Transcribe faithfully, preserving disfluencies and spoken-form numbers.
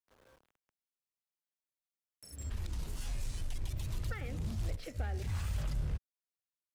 Nein, mit Chipperli.